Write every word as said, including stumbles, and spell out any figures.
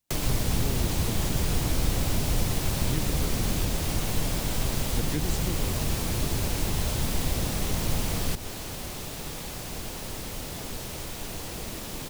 The goodness of the Lord.